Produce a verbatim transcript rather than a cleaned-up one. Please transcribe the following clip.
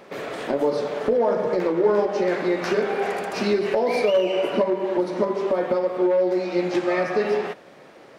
and was fourth in the World Championship. She is also co was coached by Bella Ferroli in gymnastics.